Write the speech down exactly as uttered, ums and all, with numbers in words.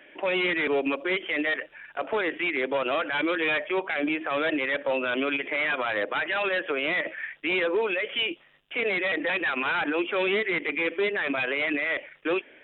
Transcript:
ဖွင့်ရည်တွေကိုမပေးချင်တဲ့အဖွဲ့အစည်းတွေပေါ့နော်ဒါမျိုးတွေကကြိုးကင်ပြီးဆောင်ရွက်နေတဲ့ပုံစံမျိုးလေးထင်ရပါတယ်။ဘာကြောင့်လဲဆိုရင်ဒီအခုလက်ရှိဖြစ်နေတဲ့အတိုင်းအတာမှာလုံခြုံရေးတွေတကယ်ပေးနိုင်ပါလေနဲ့လုံ